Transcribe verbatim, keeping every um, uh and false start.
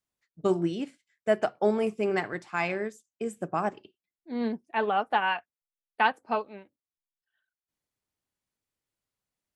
belief that the only thing that retires is the body. Mm, I love that. That's potent.